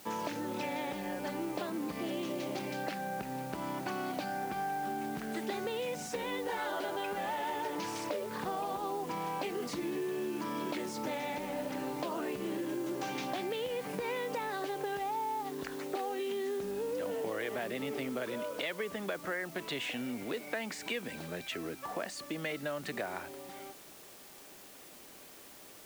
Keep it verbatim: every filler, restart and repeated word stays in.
Anything but in everything by prayer and petition with thanksgiving, let your requests be made known to God.